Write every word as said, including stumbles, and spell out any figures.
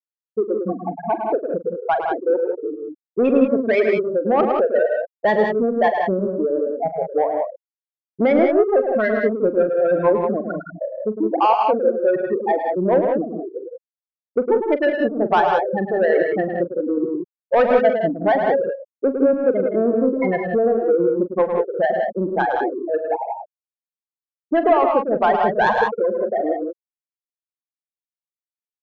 to the competitive society, leading to cravings for more sugar that achieve that same feeling of reward. Many people turn to sugar for emotional comfort. This is often referred to as emotional sugar. Because sugar can provide a temporary sense of relief or give us some pleasure, this makes it an easy and appealing way to cope with stress, anxiety, or doubt. Sugar also provides a rapid source of energy.